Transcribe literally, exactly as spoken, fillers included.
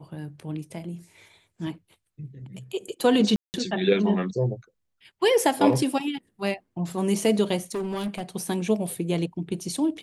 pour, euh, pour l'Italie. Ouais. Et, et toi, le jiu-jitsu, Petit ça fait village en combien? même temps, donc. Oui, ça fait un Pardon? petit voyage. Ouais. On, on essaie de rester au moins quatre ou cinq jours. On fait, il y a les compétitions et puis